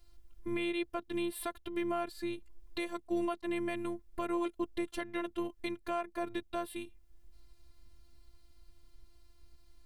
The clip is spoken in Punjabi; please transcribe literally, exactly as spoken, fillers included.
ਮੇਰੀ ਪਤਨੀ ਸਖਤ ਬਿਮਾਰ ਸੀ ਤੇ ਹਕੂਮਤ ਨੇ ਮੈਨੂੰ ਪਰੋਲ ਉੱਤੇ ਛੱਡਣ ਤੋਂ ਇਨਕਾਰ ਕਰ ਦਿੱਤਾ ਸੀ।